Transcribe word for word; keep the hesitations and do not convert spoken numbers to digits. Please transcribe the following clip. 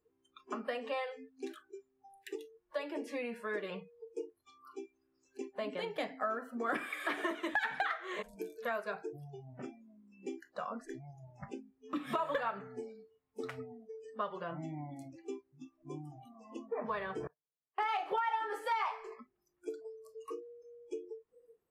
I'm thinking, thinking Tutti Frutti. Thinking. I'm thinking earthworm. Okay, let's go. Dogs. Bubblegum. Bubblegum. Bueno. Hey, quiet on the set!